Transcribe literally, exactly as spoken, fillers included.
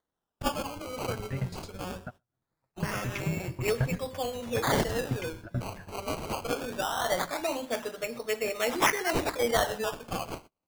Eu fico com receio. Agora, tá bem, tá tudo bem com o bebê, mas sinceramente, já viu?